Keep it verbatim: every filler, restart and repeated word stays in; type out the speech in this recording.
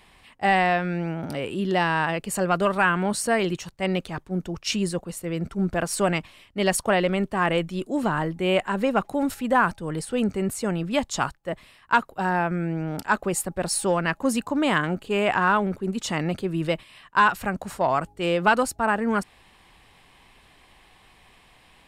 ehm, il, che Salvador Ramos, il diciottenne che ha appunto ucciso queste ventuno persone nella scuola elementare di Uvalde, aveva confidato le sue intenzioni via chat a, um, a questa persona, così come anche a un quindicenne che vive a Francoforte. Vado a sparare in una